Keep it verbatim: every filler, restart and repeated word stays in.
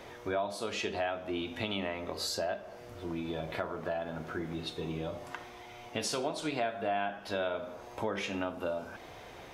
We also should have the pinion angle set. We uh, covered that in a previous video. And so once we have that uh, portion of the